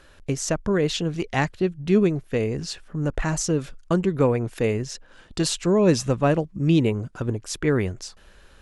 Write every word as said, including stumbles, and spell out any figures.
a separation of the active doing phase from the passive undergoing phase destroys the vital meaning of an experience.